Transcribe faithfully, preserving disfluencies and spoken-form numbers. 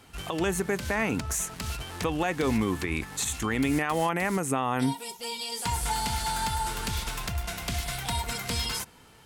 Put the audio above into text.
Elizabeth Banks. The Lego Movie, streaming now on Amazon. Everything is awesome.